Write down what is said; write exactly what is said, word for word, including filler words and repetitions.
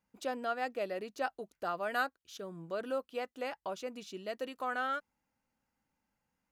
तुमच्या नव्या गॅलरीच्या उक्तावणाक शंबर लोक येतले अशें दिशिल्लें तरी कोणाक?